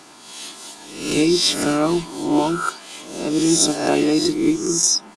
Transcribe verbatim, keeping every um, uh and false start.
Gaze around, monk, evidence of dilated pupils.